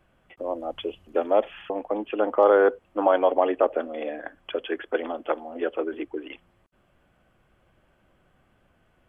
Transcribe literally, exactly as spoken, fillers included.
în acest demers, în condițiile în care numai normalitatea nu e ceea ce experimentăm în viața de zi cu zi.